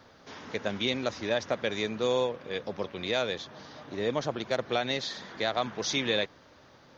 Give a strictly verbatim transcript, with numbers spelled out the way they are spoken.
que también la ciudad está perdiendo eh, oportunidades y debemos aplicar planes que hagan posible la